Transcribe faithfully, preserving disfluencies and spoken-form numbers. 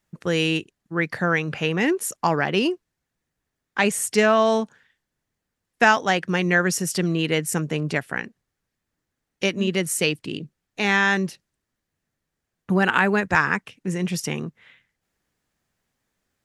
monthly recurring payments already, I still felt like my nervous system needed something different. It needed safety. And when I went back, it was interesting.